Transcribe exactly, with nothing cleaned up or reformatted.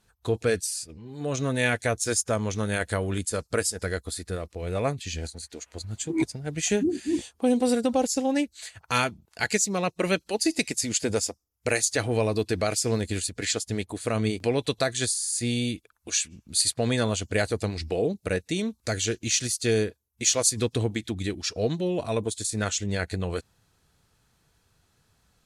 kopec, možno nejaká cesta, možno nejaká ulica, presne tak, ako si teda povedala, čiže ja som si to už poznačil, keď sa najbližšie pôjdem pozrieť do Barcelony. A aké si mala prvé pocity, keď si už teda sa presťahovala do tej Barcelony, keď už si prišla s tými kuframi? Bolo to tak, že si už si spomínala, že priateľ tam už bol predtým, takže išli ste, išla si do toho bytu, kde už on bol, alebo ste si našli nejaké nové?